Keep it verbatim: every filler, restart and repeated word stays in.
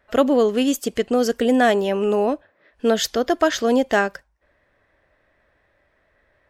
Пробовал вывести пятно заклинанием, но... Но что-то пошло не так.